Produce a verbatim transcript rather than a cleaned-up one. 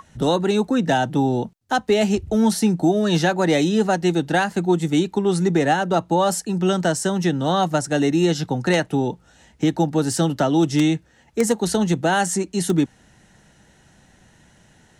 Dobrem o cuidado. A P R cento e cinquenta e um em Jaguariaíva teve o tráfego de veículos liberado após implantação de novas galerias de concreto, recomposição do talude, execução de base e sub